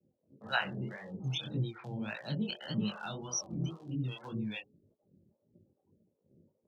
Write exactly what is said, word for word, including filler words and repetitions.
like D twenty four right I think I think I was using D twenty four during